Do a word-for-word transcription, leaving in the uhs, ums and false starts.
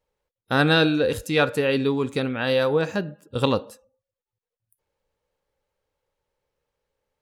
انا الاختيار تاعي الاول كان معايا واحد غلط.